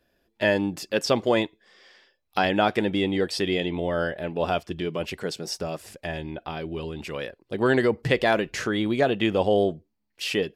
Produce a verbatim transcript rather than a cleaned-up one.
And at some point, I am not going to be in New York City anymore, and we'll have to do a bunch of Christmas stuff, and I will enjoy it. Like, we're going to go pick out a tree. We got to do the whole shit.